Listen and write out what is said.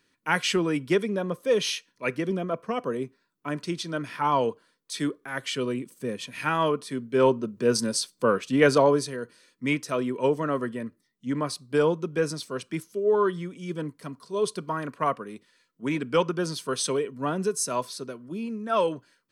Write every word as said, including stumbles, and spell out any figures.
actually giving them a fish, like giving them a property, I'm teaching them how to actually fish, how to build the business first. You guys always hear me tell you over and over again, you must build the business first before you even come close to buying a property. We need to build the business first so it runs itself so that we know